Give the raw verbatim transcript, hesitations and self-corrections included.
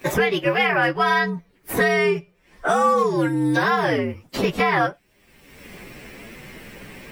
That's Freddy Guerrero. One, two. Oh no! Kick out.